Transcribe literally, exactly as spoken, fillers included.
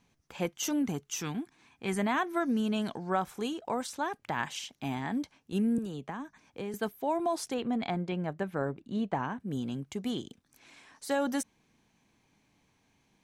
대충대충 is an adverb meaning roughly or slapdash, and 입니다 is the formal statement ending of the verb 이다, meaning to be. So this